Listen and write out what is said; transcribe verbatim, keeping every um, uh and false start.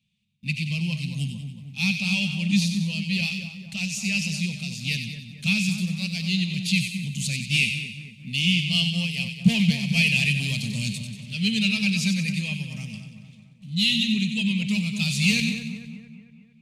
Ni kibarua kigumu. Hata hao polisi tumewaambia kazi siasa sio kazi yenu. Kazi tunataka nyinyi machifu mtusaidie. Ni hii mambo ya pombe ambayo inaharibu watoto wetu. Na mimi nataka niseme nikiwa hapa Murang'a. Nyinyi mlikuwa mmetoka kazi yenu